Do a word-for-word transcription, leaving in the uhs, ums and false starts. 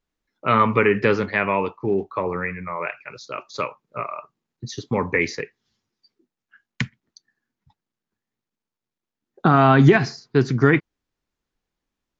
um, but it doesn't have all the cool coloring and all that kind of stuff. So uh, it's just more basic. Uh, yes, that's a great